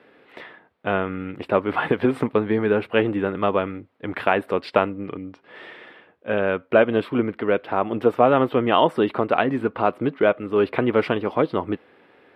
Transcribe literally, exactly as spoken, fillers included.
Ähm, ich glaube, wir beide wissen, von wem wir da sprechen, die dann immer beim im Kreis dort standen und äh, Bleib in der Schule mitgerappt haben. Und das war damals bei mir auch so. Ich konnte all diese Parts mitrappen, so. Ich kann die wahrscheinlich auch heute noch mit